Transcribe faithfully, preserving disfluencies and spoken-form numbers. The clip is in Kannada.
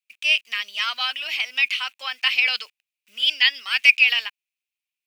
ಅದಕ್ಕೆ ನಾನು ಯಾವಾಗ್ಲೂ ಹೆಲ್ಮೆಟ್ ಹಾಕೋ ಅಂತ ಹೇಳೋದು. ನೀನ್ ನನ್ ಮಾತೆ ಕೇಳಲ್ಲ.